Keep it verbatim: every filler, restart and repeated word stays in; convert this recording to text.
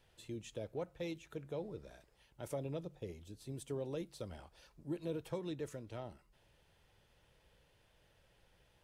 Huge stack. What page could go with that? I find another page that seems to relate somehow, written at a totally different time.